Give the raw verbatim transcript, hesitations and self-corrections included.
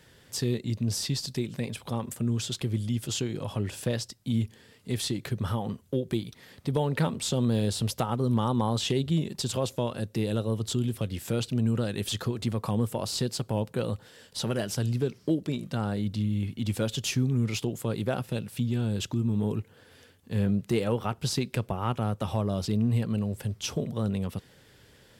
til i den sidste del af dagens program, for nu så skal vi lige forsøge at holde fast i F C København O B. Det var en kamp, som, som startede meget, meget shaky, til trods for, at det allerede var tydeligt fra de første minutter, at F C K de var kommet for at sætte sig på opgøret. Så var det altså alligevel O B, der i de, i de første tyve minutter stod for i hvert fald fire skud mod mål. Det er jo ret beset Grabara, der, der holder os inde her med nogle fantomredninger.